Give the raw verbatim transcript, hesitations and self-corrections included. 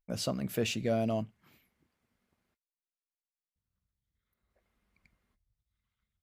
There's something fishy going on.